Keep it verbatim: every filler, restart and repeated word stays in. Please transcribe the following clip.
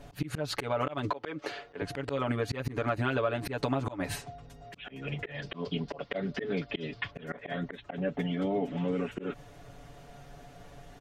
Cifras que valoraba en COPE el experto de la Universidad Internacional de Valencia, Tomás Gómez. Ha habido un incremento importante en el que, desgraciadamente, España ha tenido uno de los peores